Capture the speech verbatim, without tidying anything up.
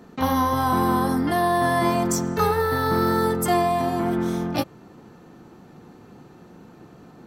All night, all day.